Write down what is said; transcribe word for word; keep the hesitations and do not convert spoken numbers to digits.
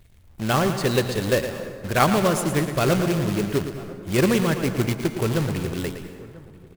நாள் செல்ல செல்ல கிராமவாசிகள் பலமுறை முயன்றும் எருமை மாட்டை பிடித்து கொல்ல முடியவில்லை.